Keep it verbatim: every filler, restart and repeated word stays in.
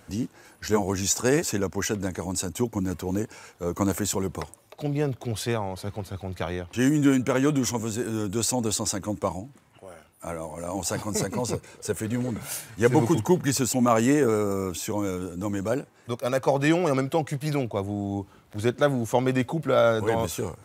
dit, je l'ai enregistré, c'est la pochette d'un quarante-cinq tours qu'on a tourné, euh, qu'on a fait sur le port. Combien de concerts en cinquante cinquante carrière? J'ai eu une, une période où j'en faisais deux cents, deux cent cinquante par an. Ouais. Alors là, en cinquante-cinq ans, ça, ça fait du monde. Il y a beaucoup, beaucoup de couples qui se sont mariés euh, sur, euh, dans mes balles. Donc un accordéon et en même temps Cupidon, quoi. Vous, vous êtes là, vous formez des couples à, dans, oui, bien sûr.